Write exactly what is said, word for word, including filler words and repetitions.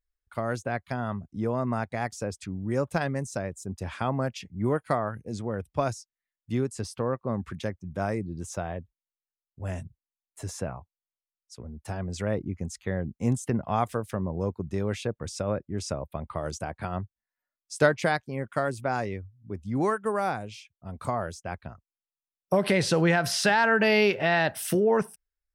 cars dot com, you'll unlock access to real-time insights into how much your car is worth. Plus, view its historical and projected value to decide when to sell. So when the time is right, you can secure an instant offer from a local dealership or sell it yourself on cars dot com. Start tracking your car's value with your garage on cars dot com. Okay, so we have Saturday at four